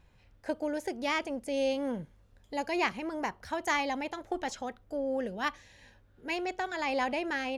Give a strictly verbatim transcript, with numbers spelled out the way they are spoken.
คือกูรู้สึกแย่จริงๆแล้วก็อยากให้มึงแบบเข้าใจแล้วไม่ต้องพูดประชดกูหรือว่าไม่ไม่ต้องอะไรแล้วได้ไหม